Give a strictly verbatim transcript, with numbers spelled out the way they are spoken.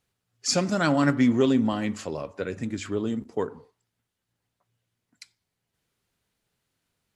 Something I want to be really mindful of that I think is really important.